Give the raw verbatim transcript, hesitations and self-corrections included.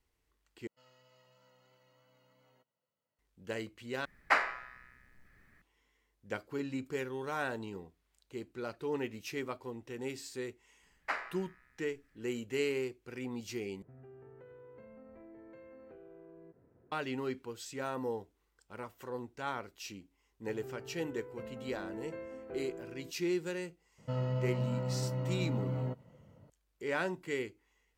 che dai piani, da quell'iperuranio che Platone diceva contenesse tutte le idee primigenie, quali noi possiamo raffrontarci nelle faccende quotidiane e ricevere degli stimoli e anche